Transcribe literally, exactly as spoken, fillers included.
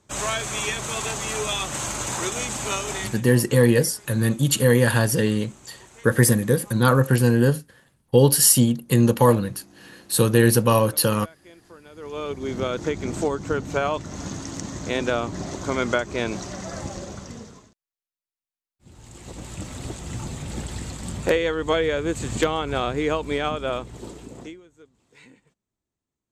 So there's areas, and then each area has a representative, and that representative holds a seat in the parliament. So there's about... Uh, back in for another load. We've uh, taken four trips out, and uh, we're coming back in. Hey everybody, uh, this is John. Uh, he helped me out. Uh,